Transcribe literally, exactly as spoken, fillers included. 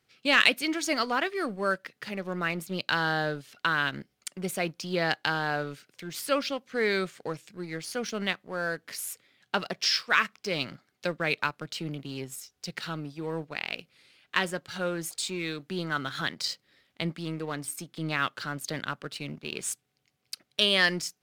Yeah, it's interesting. A lot of your work kind of reminds me of um, this idea of through social proof or through your social networks of attracting the right opportunities to come your way, as opposed to being on the hunt and being the one seeking out constant opportunities. And